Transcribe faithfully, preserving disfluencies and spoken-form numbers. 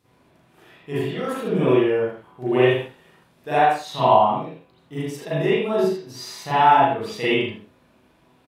If you're familiar with that song, it's Enigma's Sad or Satan.